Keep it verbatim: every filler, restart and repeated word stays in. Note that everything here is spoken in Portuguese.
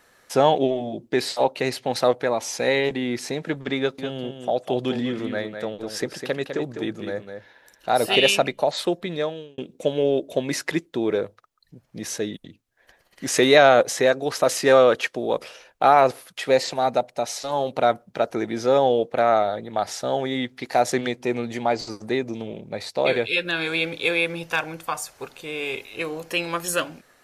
São o pessoal que é responsável pela série sempre briga com o autor do livro, né? Então sempre quer meter o dedo, né? Cara, eu queria Sim. saber qual a sua opinião como, como escritora nisso aí. E você ia, você ia gostar se ia, tipo, ah, tivesse uma adaptação pra, pra televisão ou pra animação e ficasse metendo demais os dedos no- na Eu, história? eu- não, eu ia, me- eu ia me irritar muito fácil, porque eu tenho uma visão.